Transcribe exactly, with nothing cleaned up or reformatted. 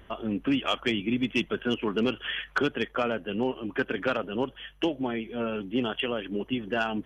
întâi a căii Griviței pe sensul de mers către calea de nord, către gara de nord, tocmai uh, din același motiv de a